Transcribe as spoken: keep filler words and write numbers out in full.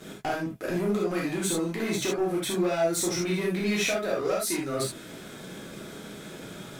And anyone got the money to do so, please jump over to uh, social media and give me a shout out. I love seeing those.